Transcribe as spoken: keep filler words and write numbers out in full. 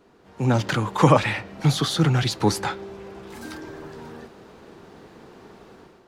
Un altro cuore. Non so solo una risposta.